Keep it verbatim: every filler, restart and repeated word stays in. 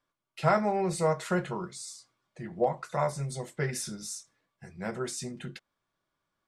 Camels are treacherous; they walk thousands of paces and never seem to tire.